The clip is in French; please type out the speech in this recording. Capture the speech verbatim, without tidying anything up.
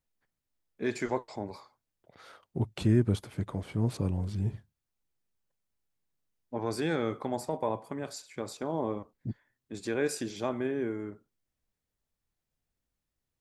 et tu vas prendre. Ok, bah, je te fais confiance, allons-y. Bon, vas-y, euh, commençons par la première situation. Euh, je dirais si jamais, euh,